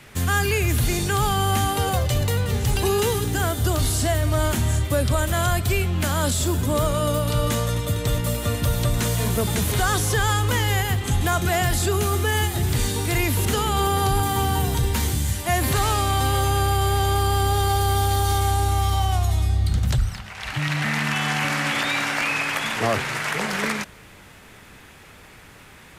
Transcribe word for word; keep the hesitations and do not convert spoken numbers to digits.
Αληθινό, ούτε απ' το ψέμα που έχω ανάγκη να σου πω. Εδώ που φτάσαμε να παίζουμε κρυφτό. Εδώ όχι.